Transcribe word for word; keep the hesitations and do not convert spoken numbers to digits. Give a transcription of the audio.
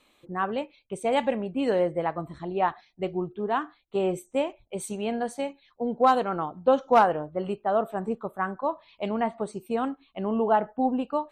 que se haya permitido desde la Concejalía de Cultura que esté exhibiéndose un cuadro, no, dos cuadros del dictador Francisco Franco en una exposición en un lugar público